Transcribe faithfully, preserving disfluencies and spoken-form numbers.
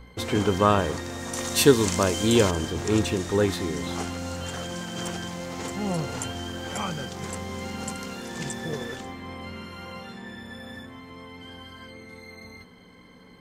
Western Divide, chiseled by eons of ancient glaciers. Oh, God, that's good.